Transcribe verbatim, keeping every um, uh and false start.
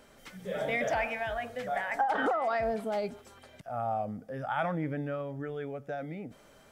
They were talking about like the back. Oh, I was like, um, I don't even know really what that means.